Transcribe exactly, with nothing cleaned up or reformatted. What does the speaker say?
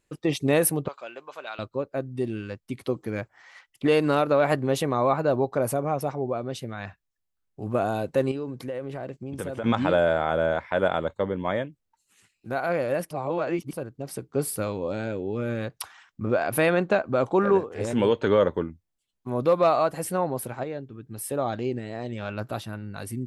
شفتش ناس متقلبة في العلاقات قد التيك توك ده. تلاقي النهارده واحد ماشي مع واحدة، بكرة سابها صاحبه بقى ماشي معاها، وبقى تاني يوم تلاقي مش عارف مين انت ساب بتلمح على دي. على حالة على كابل معين؟ لا يا اسطى، هو دي دي صارت نفس القصة و, و... بقى فاهم انت، بقى يعني كله تحس الموضوع يعني. تجارة كله. الموضوع بقى اه تحس ان هو مسرحية، انتوا بتمثلوا علينا يعني، ولا انتوا عشان عايزين